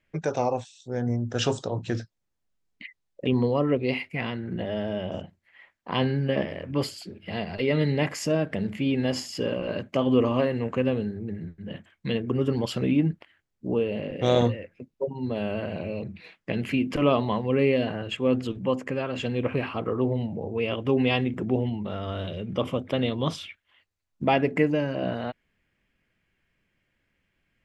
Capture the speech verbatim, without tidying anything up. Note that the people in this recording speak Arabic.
انت تعرف يعني انت شفت او كده. الممر بيحكي عن آه، عن آه، بص، يعني أيام النكسة كان في ناس آه، اتاخدوا رهائن وكده من من من الجنود المصريين. اه. وهم كان في طلع مأمورية شوية ضباط كده علشان يروحوا يحرروهم وياخدوهم، يعني يجيبوهم آه، الضفة التانية مصر. بعد كده